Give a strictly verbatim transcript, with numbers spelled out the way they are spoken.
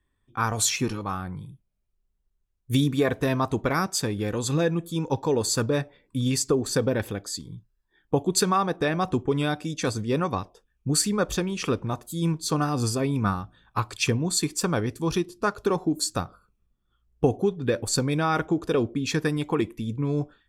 a rozšiřování. Výběr tématu práce je rozhlédnutím okolo sebe i jistou sebereflexí. Pokud se máme tématu po nějaký čas věnovat, musíme přemýšlet nad tím, co nás zajímá a k čemu si chceme vytvořit tak trochu vztah. Pokud jde o seminárku, kterou píšete několik týdnů,